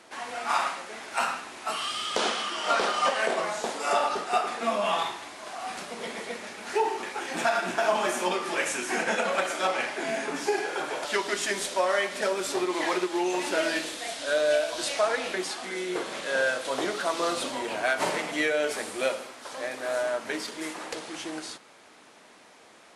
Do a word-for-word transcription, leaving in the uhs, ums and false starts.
That almost solar plexus. My stomach. Kyokushin sparring, tell us a little bit, what are the rules? How they... uh, the sparring basically, uh, for newcomers, we have headgears and gloves. And uh, basically, Kyokushin's